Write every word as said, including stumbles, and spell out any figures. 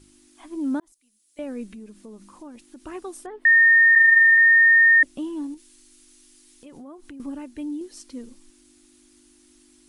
Heaven must be very beautiful, of course. The Bible says and it won't be what I've been used to.